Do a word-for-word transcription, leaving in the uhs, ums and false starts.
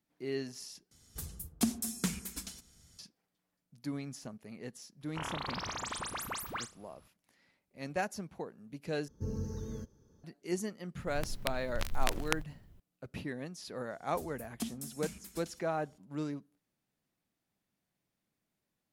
is doing something. It's doing something with love. And that's important because God isn't impressed by our outward appearance or our outward actions. What's, what's God really